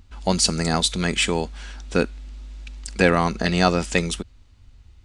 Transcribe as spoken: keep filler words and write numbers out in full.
on something else to make sure that there aren't any other things